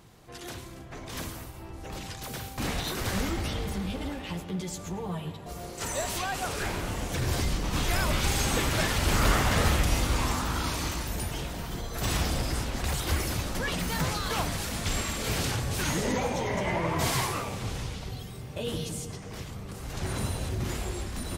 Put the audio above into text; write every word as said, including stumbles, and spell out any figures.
Blue team's inhibitor has been destroyed. Yes, right up. Break them up. Legendary. Aced.